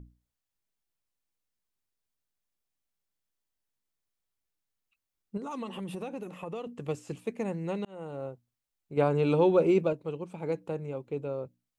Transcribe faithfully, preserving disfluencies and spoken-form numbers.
لا، ما انا مش هتاكد ان حضرت، بس الفكرة ان انا يعني اللي هو ايه بقت مشغول في حاجات تانية وكده.